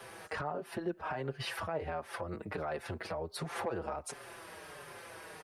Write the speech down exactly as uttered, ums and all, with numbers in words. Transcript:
Karl Philipp Heinrich Freiherr von Greifenclau zu Vollrath.